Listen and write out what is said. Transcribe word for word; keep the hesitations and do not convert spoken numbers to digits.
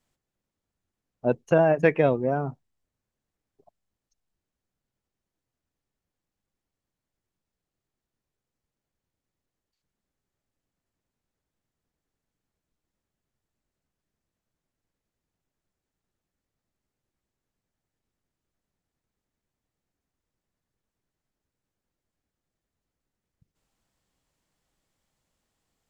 अच्छा, ऐसा क्या हो गया?